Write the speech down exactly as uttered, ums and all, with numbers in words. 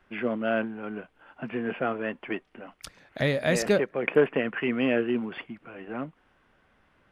du journal là, là, en dix-neuf cent vingt-huit. Là. Hey, est-ce que... À cette époque-là, c'était imprimé à Rimouski, par exemple.